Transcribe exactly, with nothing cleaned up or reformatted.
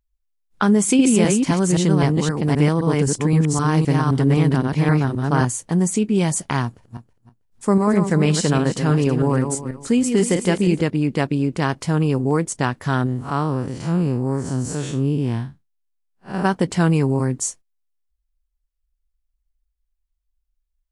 On the C B S television network and available to stream live and on demand on Paramount Plus and the C B S app. For more information on the Tony Awards, please visit w w w dot tony awards dot com. Oh, Tony Awards on social media. About the Tony Awards.